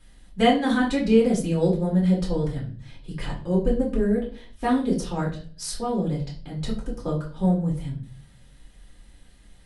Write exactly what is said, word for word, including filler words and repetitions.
Then the hunter did as the old woman had told him. He cut open the bird, found its heart, swallowed it, and took the cloak home with him.